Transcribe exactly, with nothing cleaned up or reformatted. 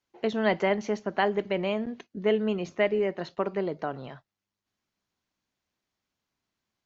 És una agència estatal dependent del Ministeri de Transport de Letònia.